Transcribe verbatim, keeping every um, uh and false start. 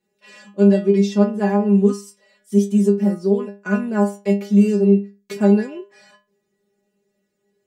Und da würde ich schon sagen, muss sich diese Person anders erklären können,